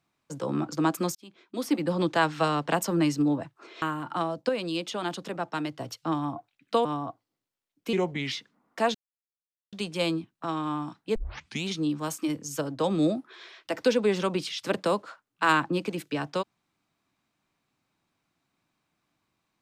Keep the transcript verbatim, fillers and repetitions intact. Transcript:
z dom- z domácnosti musí byť dohodnutá v pracovnej zmluve. A uh, to je niečo, na čo treba pamätať. Uh, to uh, ty robíš každý deň uh, jeden týždni vlastne z domu, tak to, že budeš robiť štvrtok a niekedy v piatok,